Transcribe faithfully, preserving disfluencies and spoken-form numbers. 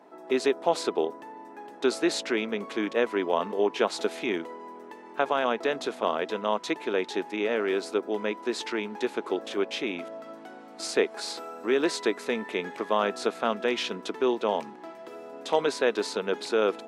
Is it possible? Does this dream include everyone or just a few? Have I identified and articulated the areas that will make this dream difficult to achieve? six. Realistic thinking provides a foundation to build on. Thomas Edison observed,